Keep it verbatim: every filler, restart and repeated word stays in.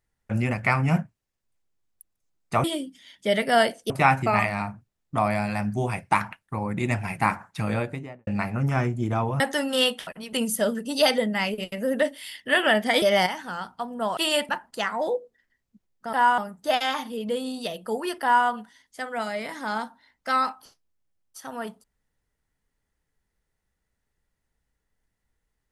Hình như là cao nhất. cháu Trời đất ơi, dạ trai thì con. lại à, đòi à, làm vua hải tặc rồi đi làm hải tặc. Trời ơi, cái gia đình này nó nhây gì đâu á. Nếu tôi nghe những tiền sử về cái gia đình này thì tôi rất, rất là thấy vậy là hả, ông nội kia bắt cháu, còn cha thì đi dạy cứu với con, xong rồi á hả, con, xong rồi